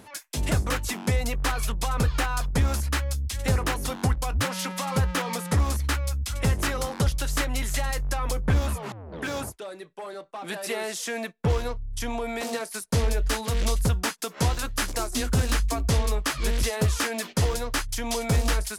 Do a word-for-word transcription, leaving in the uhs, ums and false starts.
Я вру тебе не по зубам, это абьюз. Я рвал свой путь, подушивал, это мой груз. Я делал то, что всем нельзя, это мой плюс. Плюс, кто не понял, повторюсь. Ведь я еще не понял, чему меня все склонят. Улыбнуться, будто подвиг, из нас ехали по тону. Ведь я еще не понял, чему меня все